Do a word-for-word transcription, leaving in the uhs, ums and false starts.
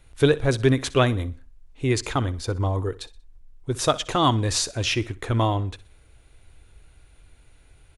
"Philip has been explaining. He is coming," said Margaret, with such calmness as she could command.